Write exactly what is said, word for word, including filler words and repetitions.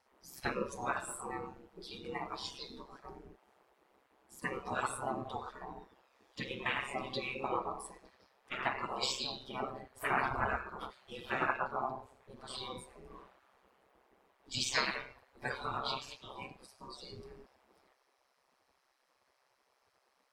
свим власним відневажки духом, свим власним духом, czyli bez niczyjej pomocy, tylko wysiłkiem samych Polaków i walką i poświęceniem. Dzisiaj wychodzi z człowieku z podziemia.